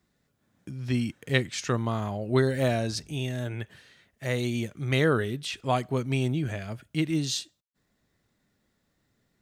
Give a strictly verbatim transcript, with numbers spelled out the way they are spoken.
the extra mile. Whereas in a marriage like what me and you have, it is